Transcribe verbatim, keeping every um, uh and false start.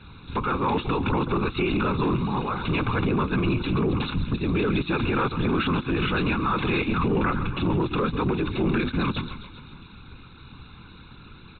Показал, что просто засеять газон мало. Необходимо заменить грунт. В земле в десятки раз превышено содержание натрия и хлора. Благоустройство будет комплексным.